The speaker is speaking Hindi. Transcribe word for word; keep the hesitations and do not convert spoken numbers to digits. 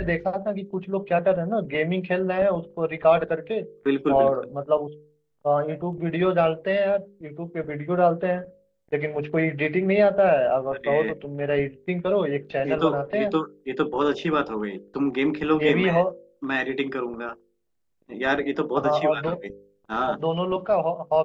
देखा था कि कुछ लोग क्या कर रहे हैं ना, गेमिंग खेल रहे हैं उसको रिकॉर्ड करके बिल्कुल और बिल्कुल। मतलब उस यूट्यूब वीडियो डालते हैं यार, यूट्यूब पे वीडियो डालते हैं। लेकिन मुझको एडिटिंग नहीं आता है, अगर कहो तो अरे तुम मेरा एडिटिंग करो, एक ये चैनल तो बनाते ये हैं। तो ये तो बहुत अच्छी बात हो गई। तुम गेम ये खेलोगे, भी मैं हो। मैं एडिटिंग करूंगा। यार ये तो बहुत हाँ अच्छी और बात दो हो गई। हाँ। और दोनों लोग का